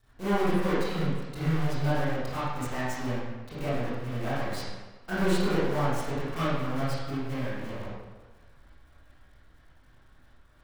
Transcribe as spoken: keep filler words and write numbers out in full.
Louis the fourteenth, to whom his mother had taught this axiom, together with many others, understood at once that the conqueror must be very ill.